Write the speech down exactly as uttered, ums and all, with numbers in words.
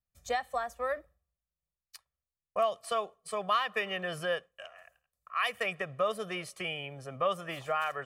Jeff, last word? Well, so so my opinion is that uh, I think that both of these teams and both of these drivers